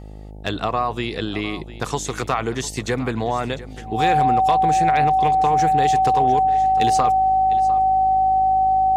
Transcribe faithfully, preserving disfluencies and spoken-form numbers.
الأراضي اللي تخص القطاع اللوجستي جنب الموانئ وغيرها من النقاط، ومشينا عليها نقطة نقطة وشفنا إيش التطور اللي صار